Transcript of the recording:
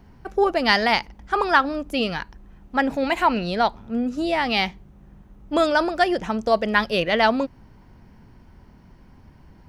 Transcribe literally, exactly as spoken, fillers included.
ถ้าพูดไปงั้นแหละถ้ามึงรักมึงจริงอ่ะมันคงไม่ทำอย่างนี้หรอกมันเหี้ยไงมึงแล้วมึงก็หยุดทำตัวเป็นนางเอกได้แล้วมึง